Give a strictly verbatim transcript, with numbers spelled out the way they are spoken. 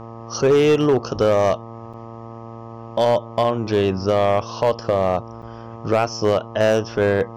He looked on the hot grass